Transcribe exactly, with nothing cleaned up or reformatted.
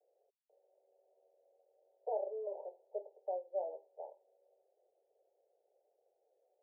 Порнуха, секс, пожалуйста.